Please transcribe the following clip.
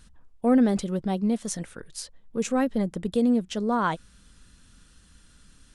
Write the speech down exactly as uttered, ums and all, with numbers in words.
ornamented with magnificent fruits, which ripen at the beginning of July.